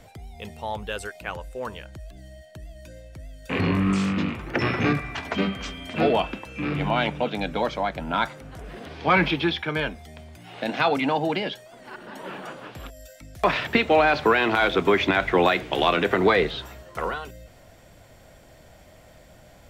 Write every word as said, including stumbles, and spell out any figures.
in Palm Desert, California. Oh, uh, do you mind closing the door so I can knock? Why don't you just come in? Then how would you know who it is? People ask for Anheuser-Busch Natural Light a lot of different ways. Around